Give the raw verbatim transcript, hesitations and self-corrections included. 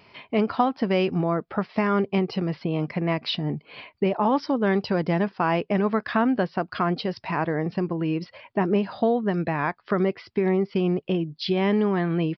and cultivate more profound intimacy and connection. They also learn to identify and overcome the subconscious patterns and beliefs that may hold them back from experiencing a genuinely